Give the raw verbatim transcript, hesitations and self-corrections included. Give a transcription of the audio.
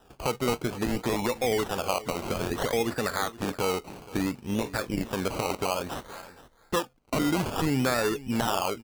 Puzzle legally, you're always going to have those guys. You're always going to have people who look at you from the sidelines. But at least you know now